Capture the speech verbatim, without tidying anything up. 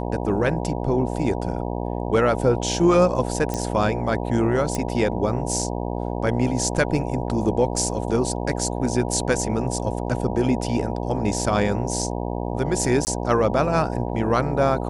at the Rantipole Theatre, where I felt sure of satisfying my curiosity at once by merely stepping into the box of those exquisite specimens of affability and omniscience, the Misses Arabella and Miranda